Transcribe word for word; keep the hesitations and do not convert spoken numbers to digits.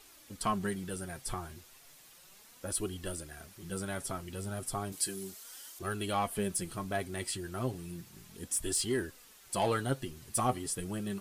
what Tom Brady doesn't have time. That's what he doesn't have. He doesn't have time. He doesn't have time to learn the offense and come back next year. No, it's this year. It's all or nothing. It's obvious. They went in